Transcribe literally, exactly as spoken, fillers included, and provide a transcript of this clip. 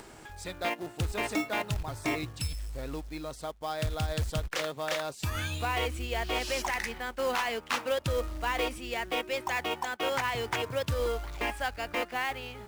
Senta com força, senta no macete. Pelupe lança pra ela, essa treva é assim. Parecia tempestade, tanto raio que brotou. Parecia tempestade, tanto raio que brotou. Vai soca com carinho,